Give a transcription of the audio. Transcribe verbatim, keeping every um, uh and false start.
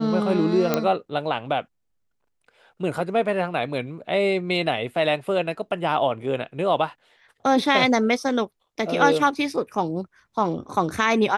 อืไม่ค่อยรู้เรื่องแล้วก็มหลังๆแบบเหมือนเขาจะไม่ไปทางไหนเหมือนไอ้เมไหนไฟแรงเฟิร์นนั้นก็ปัญญาอ่อนเกินอะนึกออกปะ เออใช่อันนั้นไม่สนุกแต่ เออที่อ้อชอบที่สุดของของของค่ายนี้